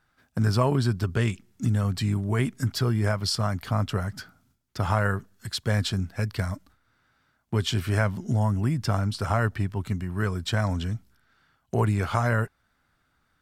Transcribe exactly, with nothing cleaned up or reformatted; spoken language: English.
And there's always a debate, you know, do you wait until you have a signed contract to hire expansion headcount, which if you have long lead times to hire people can be really challenging, or do you hire